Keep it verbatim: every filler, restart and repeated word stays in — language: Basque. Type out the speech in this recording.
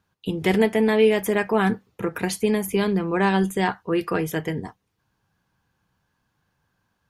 Interneten nabigatzerakoan, prokrastinazioan denbora galtzea ohikoa izaten da.